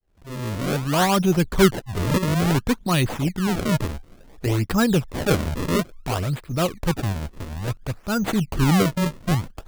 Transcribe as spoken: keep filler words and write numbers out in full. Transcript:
As large as a coach board, and then I took my seat in the center, a kind of pole, balanced without touching anything, with the fancy plume of the front.